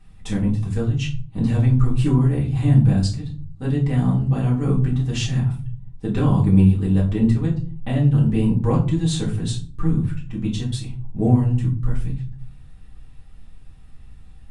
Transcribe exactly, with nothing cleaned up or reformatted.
Turning to the village, and having procured a hand-basket, let it down by a rope into the shaft. The dog immediately leapt into it, and on being brought to the surface, proved to be Gypsy, worn to perfect